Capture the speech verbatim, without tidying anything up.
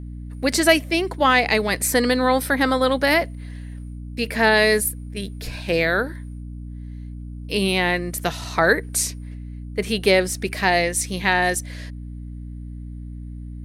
which is, I think, why I went cinnamon roll for him a little bit, because the care and the heart that he gives, because he has